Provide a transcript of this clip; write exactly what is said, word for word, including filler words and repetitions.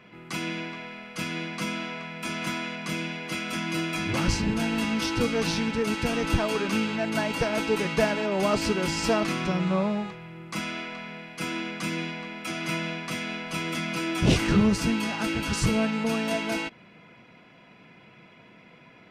忘れられぬ人が銃で撃たれ倒れみんな泣いた後で誰を忘れ去ったの。飛行船が赤く空に燃え上がった